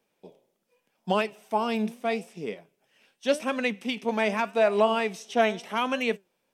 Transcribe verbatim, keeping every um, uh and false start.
might find faith here. Just how many people may have their lives changed? How many of